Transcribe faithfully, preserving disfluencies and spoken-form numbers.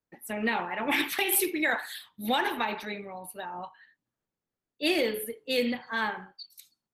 So no, I don't want to play a superhero. One of my dream roles, though, is in um,